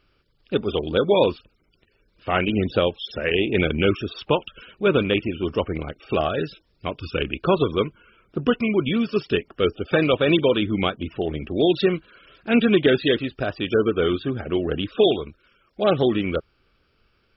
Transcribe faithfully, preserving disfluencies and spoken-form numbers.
It was all there was. Finding himself, say, in a noted spot where the natives were dropping like flies, not to say because of them, the Briton would use the stick both to fend off anybody who might be falling towards him and to negotiate his passage over those who had already fallen, while holding the